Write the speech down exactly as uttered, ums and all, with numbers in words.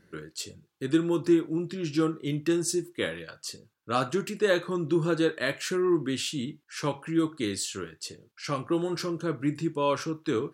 রয়েছে। এদের মধ্যে উনত্রিশ জন ইন্টেন্সিভ কেয়ারে আছে। রাজ্যটিতে এখন দু হাজার একশোরও বেশি সক্রিয় কেস রয়েছে। সংক্রমণ সংখ্যা বৃদ্ধি পাওয়া সত্ত্বেও